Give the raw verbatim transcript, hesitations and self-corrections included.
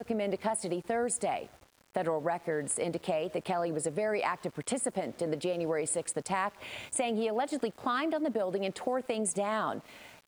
took him into custody Thursday. Federal records indicate that Kelly was a very active participant in the January sixth attack, saying he allegedly climbed on the building and tore things down.